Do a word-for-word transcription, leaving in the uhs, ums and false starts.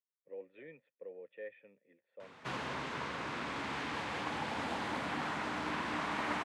Ro'ls üns provocheschan ils sonzs.